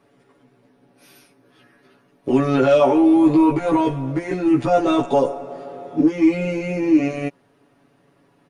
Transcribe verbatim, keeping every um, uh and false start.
قل أعوذ برب الفلق من